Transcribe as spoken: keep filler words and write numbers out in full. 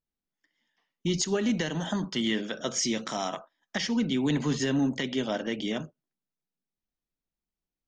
Yettwali Dda Lmulud Ṭṭiyyeb ad s-yeqqar: Acu i d-yewwin bu uzamum-agi ɣer dagi?